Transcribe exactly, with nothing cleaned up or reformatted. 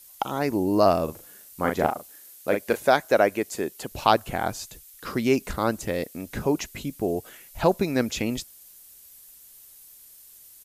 I love my job. Like the fact that I get to to podcast, create content, and coach people, helping them change